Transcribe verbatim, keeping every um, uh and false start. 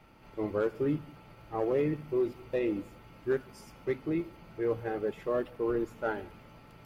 Conversely, a wave whose pace drifts quickly will have a short current time.